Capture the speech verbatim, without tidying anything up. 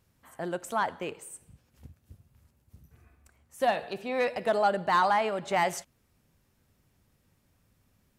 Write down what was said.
So it looks like this. So if you've got a lot of ballet or jazz